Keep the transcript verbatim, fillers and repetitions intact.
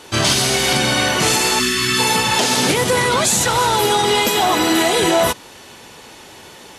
别对我说永远永远永远。